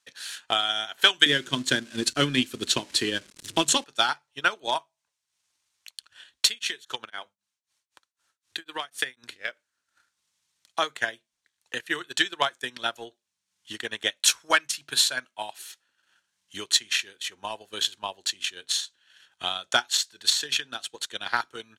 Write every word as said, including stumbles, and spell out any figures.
Uh, film video content, and it's only for the top tier. On top of that, you know what? T-shirts coming out. Do the right thing. Yep. Okay. If you're at the do the right thing level, you're going to get twenty percent off your T-shirts, your Marvel versus Marvel T-shirts. Uh, that's the decision. That's what's going to happen.